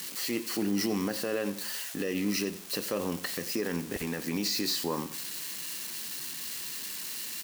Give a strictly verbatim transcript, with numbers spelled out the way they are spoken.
في, في الهجوم مثلا لا يوجد تفاهم كثيرا بين فينيسيوس و